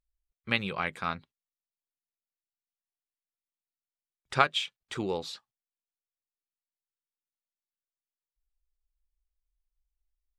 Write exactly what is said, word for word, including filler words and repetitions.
Menu icon. Touch Tools.